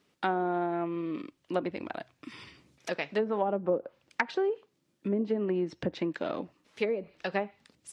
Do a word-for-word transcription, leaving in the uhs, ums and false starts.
Um, let me think about it. Okay. There's a lot of... Bo- Actually, Min Jin Lee's Pachinko. Period. Okay.